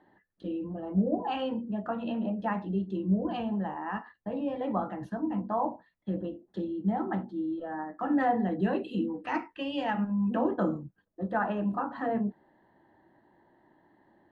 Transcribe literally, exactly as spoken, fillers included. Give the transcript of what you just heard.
Chị mà lại muốn em, coi như em là em trai chị đi, chị muốn em là lấy lấy vợ càng sớm càng tốt, thì việc chị nếu mà chị có nên là giới thiệu các cái đối tượng để cho em có thêm